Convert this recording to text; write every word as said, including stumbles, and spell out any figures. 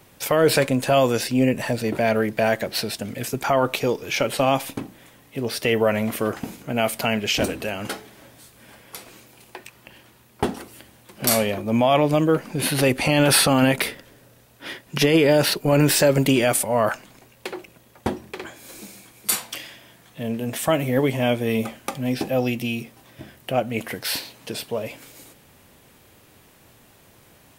As far as I can tell, this unit has a battery backup system. If the power kill shuts off, it'll stay running for enough time to shut it down. Oh yeah, the model number, this is a Panasonic J S one seventy F R. And in front here we have a nice L E D dot matrix display.